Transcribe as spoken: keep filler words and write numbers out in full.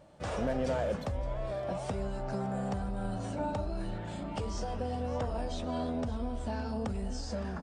Man United. I feel it coming out my throat. Guess I better wash my mouth out with some